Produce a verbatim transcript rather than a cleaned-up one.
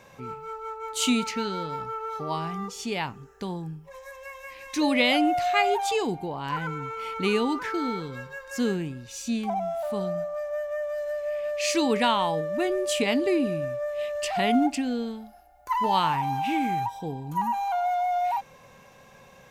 驱车还向东，主人开旧馆，留客醉新风。树绕温泉绿，晨遮晚日红。